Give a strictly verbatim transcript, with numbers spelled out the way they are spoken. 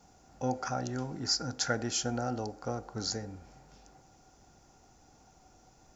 Okayu is a traditional local cuisine.